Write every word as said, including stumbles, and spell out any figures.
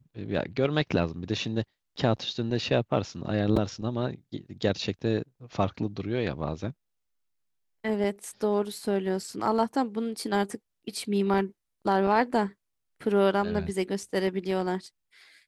E, Ya görmek lazım. Bir de şimdi kağıt üstünde şey yaparsın, ayarlarsın ama ge- gerçekte farklı duruyor ya bazen. Evet, doğru söylüyorsun. Allah'tan bunun için artık iç mimarlar var da programla Evet. bize gösterebiliyorlar.